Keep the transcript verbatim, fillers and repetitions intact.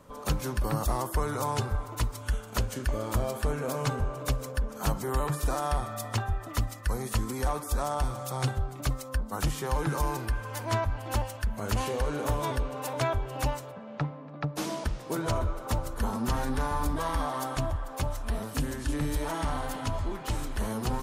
you burn off alone? Don't you burn off alone? I'll be rockstar when you see me outside. Why you share alone? Why you share alone? Pull up, call my number.